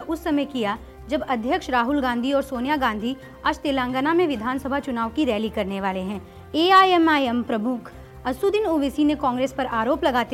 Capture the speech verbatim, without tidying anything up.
उस समय किया जब अध्यक्ष राहुल गांधी और सोनिया गांधी आज तेलंगाना में विधानसभा चुनाव की रैली करने वाले हैं। ए आई एम आई एम प्रमुख असदुद्दीन ओवैसी ने कांग्रेस पर आरोप लगाते